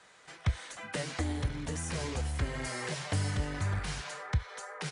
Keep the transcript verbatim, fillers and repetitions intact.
then end this whole affair.